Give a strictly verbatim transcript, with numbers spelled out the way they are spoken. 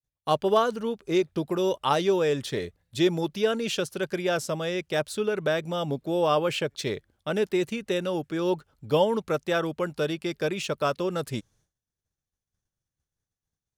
અપવાદરૂપ એક ટુકડો આઈઓએલ છે, જે મોતિયાની શસ્ત્રક્રિયા સમયે કેપ્સ્યુલર બેગમાં મૂકવો આવશ્યક છે અને તેથી તેનો ઉપયોગ ગૌણ પ્રત્યારોપણ તરીકે કરી શકાતો નથી.